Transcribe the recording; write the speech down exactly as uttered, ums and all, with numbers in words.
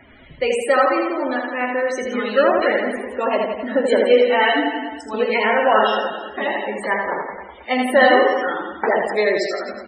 They sell these little nutcrackers. If your girlfriend, go ahead. It, it, um, you can add a washer. Okay. Exactly. And so, that's very strong.